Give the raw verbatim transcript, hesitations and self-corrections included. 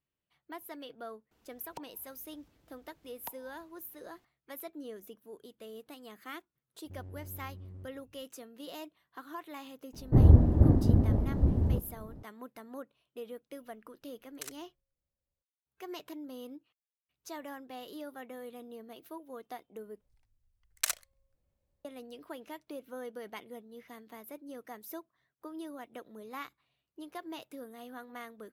Massage mẹ bầu, chăm sóc mẹ sau sinh, thông tắc tía sữa, hút sữa và rất nhiều dịch vụ y tế tại nhà khác. Truy cập website bluecare chấm vn hoặc hotline hai mươi bốn trên bảy không chín tám năm bảy sáu tám một tám một để được tư vấn cụ thể các mẹ nhé. Các mẹ thân mến, chào đón bé yêu vào đời là niềm hạnh phúc vô tận đối với đây là những khoảnh khắc tuyệt vời bởi bạn gần như khám phá rất nhiều cảm xúc cũng như hoạt động mới lạ. Nhưng các mẹ thường hay hoang mang bởi